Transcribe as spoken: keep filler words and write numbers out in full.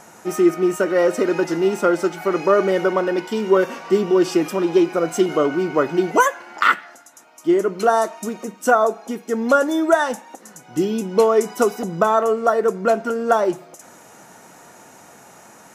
You see, it's me, sucker ass hater, but your knees hurt. Searching for the Birdman, but my name is keyword. D-boy shit, twenty-eighth on the T-bird. We work, need work. Ah! Get a block, we can talk if your money right. D-boy, toasted bottle, light a blunt to life.